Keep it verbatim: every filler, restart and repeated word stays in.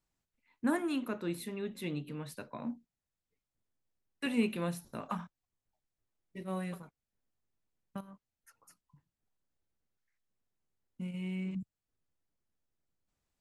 何人かと一緒に宇宙に行きましたか？一人で行きました。あ、違う映画。あ、そっかそっか。えー、